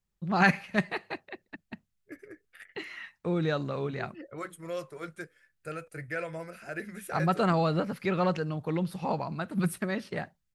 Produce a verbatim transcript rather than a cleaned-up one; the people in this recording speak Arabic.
معاك. قول يلا، قول يا عم. ما قلتش مراته، قلت ثلاث رجاله معاهم الحريم عامة بتاعتهم. هو ده تفكير غلط لانهم كلهم صحاب عامة، بس ماشي يعني.